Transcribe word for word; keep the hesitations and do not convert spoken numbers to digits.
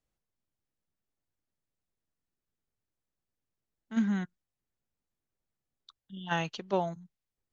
Uhum. Ai, que bom.